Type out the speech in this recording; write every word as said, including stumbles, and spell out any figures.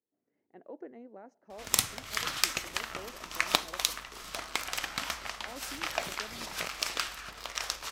And Open A last call and any other seats for both gold and bronze medal finishes. All teams are getting